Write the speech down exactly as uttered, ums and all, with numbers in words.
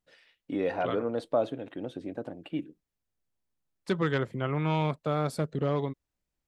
y dejarlo en Claro. un espacio en el que uno se sienta tranquilo. Sí, porque al final uno está saturado con